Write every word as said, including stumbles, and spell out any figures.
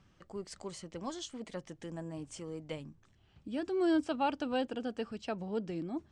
Таку екскурсію ти можеш витратити на неї цілий день? Я думаю, на це варто витратити хоча б годину,